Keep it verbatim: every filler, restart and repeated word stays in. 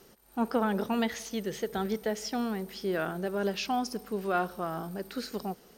Encore un grand merci de cette invitation et puis euh, d'avoir la chance de pouvoir euh, bah, tous vous rencontrer.